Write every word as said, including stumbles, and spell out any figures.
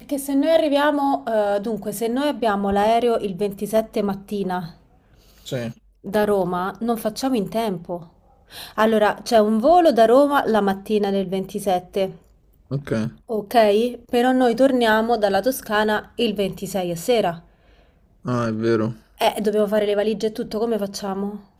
Perché se noi arriviamo, eh, dunque, se noi abbiamo l'aereo il ventisette mattina Sì. da Roma, non facciamo in tempo. Allora, c'è un volo da Roma la mattina del ventisette, Ok. ok? Però noi torniamo dalla Toscana il ventisei a sera. Ah, è vero. Eh, dobbiamo fare le valigie e tutto, come facciamo?